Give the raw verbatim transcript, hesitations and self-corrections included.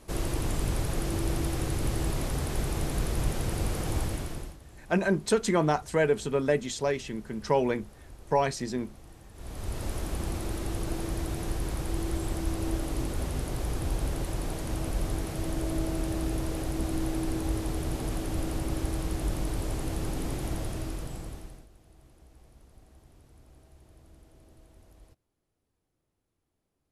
And, and touching on that thread of sort of legislation controlling prices and